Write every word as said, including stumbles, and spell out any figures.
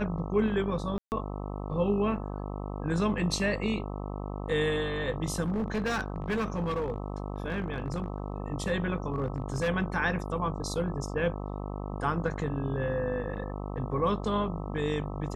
بكل بساطة هو نظام إنشائي آه بيسموه كده بلا كاميرات، فاهم؟ يعني نظام إنشائي بلا كاميرات. أنت زي ما أنت عارف طبعا في السوليد سلاب أنت عندك البلاطة